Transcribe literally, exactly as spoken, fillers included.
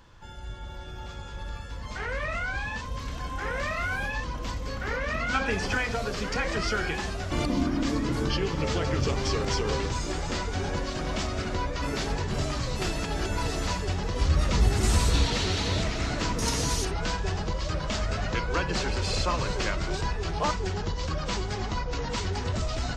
Something strange on this detector circuit. Shield deflectors up, sir, sir. It registers as solid, Captain. Huh?